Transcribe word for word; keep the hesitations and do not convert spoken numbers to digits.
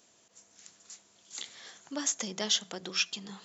баста и даша пушкина